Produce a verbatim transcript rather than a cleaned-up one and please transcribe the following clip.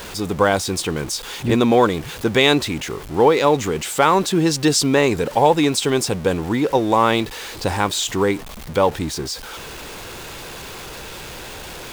of the brass instruments. In the morning, the band teacher, Roy Eldridge, found to his dismay that all the instruments had been realigned to have straight bell pieces.